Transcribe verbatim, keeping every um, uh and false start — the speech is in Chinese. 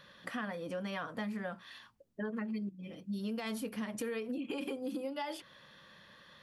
看了也就那样。但是我觉得还是你你应该去看，就是你你应该是。